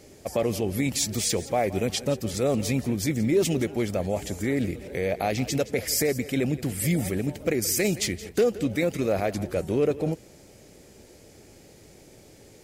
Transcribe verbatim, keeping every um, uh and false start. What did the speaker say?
Para os ouvintes do seu pai durante tantos anos, inclusive mesmo depois da morte dele, é, a gente ainda percebe que ele é muito vivo, ele é muito presente, tanto dentro da Rádio Educadora como